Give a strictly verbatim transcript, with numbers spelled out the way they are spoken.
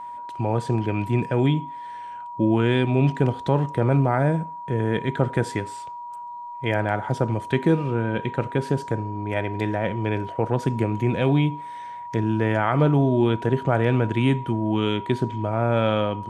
مواسم جامدين قوي. وممكن اختار كمان معاه آه، ايكار كاسياس. يعني على حسب ما افتكر آه، ايكار كاسياس كان يعني من الع... من الحراس الجامدين قوي اللي عملوا تاريخ مع ريال مدريد، وكسب معاه